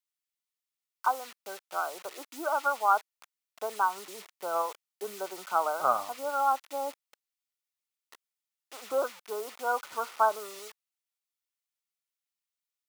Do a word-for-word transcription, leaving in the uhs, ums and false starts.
I am so sorry, but if you ever watched the nineties show In Living Color, oh. have you ever watched this? Their gay jokes were funny.